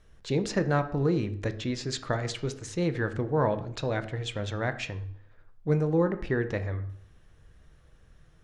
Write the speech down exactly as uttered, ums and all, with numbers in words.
James had not believed that Jesus Christ was the Savior of the world until after his resurrection, when the Lord appeared to him.